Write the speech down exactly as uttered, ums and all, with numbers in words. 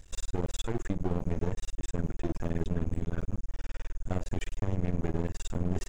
So Sophie bought me this December two thousand eleven. Uh, so she came in with this, and this